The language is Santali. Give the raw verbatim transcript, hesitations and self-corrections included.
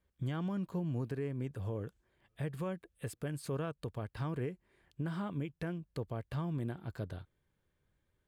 ᱧᱟᱢᱟᱱ ᱠᱚ ᱢᱩᱫᱽᱨᱮ ᱢᱤᱫᱦᱚᱲ, ᱮᱰᱣᱟᱨᱰ ᱥᱯᱮᱱᱥᱚᱨᱟᱜ ᱛᱚᱯᱟ ᱴᱷᱟᱣ ᱨᱮ ᱱᱟᱦᱟᱜ ᱢᱤᱫᱴᱟᱝ ᱛᱚᱯᱟ ᱴᱷᱟᱣ ᱢᱮᱱᱟᱜ ᱟᱠᱟᱫᱟ ᱾